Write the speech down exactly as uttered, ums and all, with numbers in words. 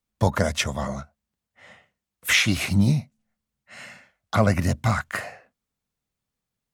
Pokračoval. Všichni? Ale kde pak?